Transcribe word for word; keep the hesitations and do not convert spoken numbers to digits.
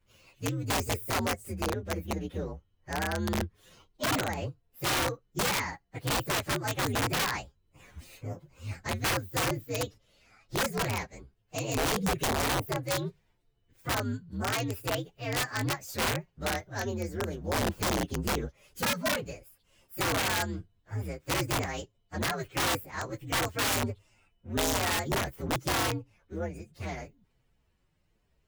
You guys just so much to do, but it's gonna be cool. Um, anyway, so, yeah, okay, so I felt like I was gonna die. I felt so sick. Here's what happened, and, and maybe you can learn something from my mistake, and I, I'm not sure, but, I mean, there's really one thing you can do to avoid this. So, um, what was it, Thursday night, I'm out with Chris, out with the girlfriend, we, uh, you know, it's the weekend, we wanted to kind of